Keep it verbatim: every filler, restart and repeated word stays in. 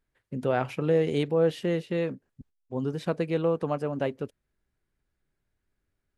কিন্তু আসলে এই বয়সে এসে বন্ধুদের সাথে গেলেও তোমার যেমন দায়িত্ব